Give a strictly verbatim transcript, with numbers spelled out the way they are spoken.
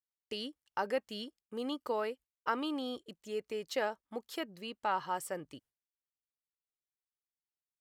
मट्टी, अगती, मिनिकोय्, अमिनी इत्येते च मुख्यद्वीपाः सन्ति।